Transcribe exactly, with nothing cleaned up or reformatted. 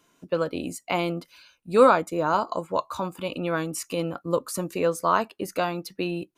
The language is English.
abilities, and your idea of what confident in your own skin looks and feels like is going to be